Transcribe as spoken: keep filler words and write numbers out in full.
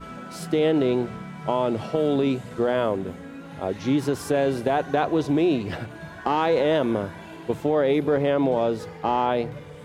standing on holy ground. Uh, Jesus says that that was me. I am. Before Abraham was, I